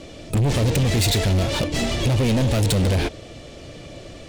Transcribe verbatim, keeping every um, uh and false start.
ரொம்ப பதட்டமா பேசிட்டு இருக்காங்க. நான் போய் என்னன்னு பார்த்துட்டு வந்துடுறேன்.